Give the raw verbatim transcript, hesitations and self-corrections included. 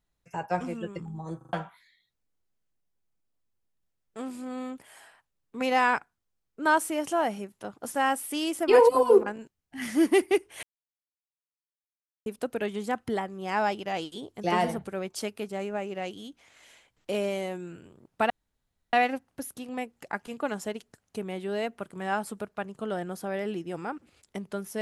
Tatuajes, yo tengo un Ujú, montón. ujú. Mira, no, sí es lo de Egipto. O sea, sí se me ha hecho como ¡Yujú! man Egipto, pero yo ya planeaba ir ahí, entonces Claro. aproveché que ya iba a ir ahí em, para ver pues quién me, a quién conocer y que me ayude, porque me daba súper pánico lo de no saber el idioma. Entonces